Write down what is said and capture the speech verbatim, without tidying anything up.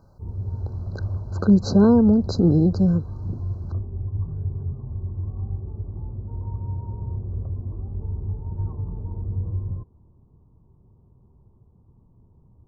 включай мультимедиа